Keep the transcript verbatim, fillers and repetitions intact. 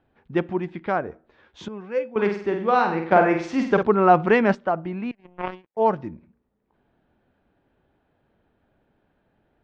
de purificare. Sunt reguli exterioare care există până la vremea stabilirii noi ordini.